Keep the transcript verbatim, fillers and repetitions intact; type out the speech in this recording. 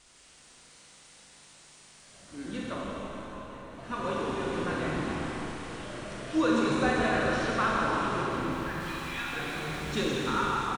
你等，看我有没有跟他联系。过去三年来的十八个警察。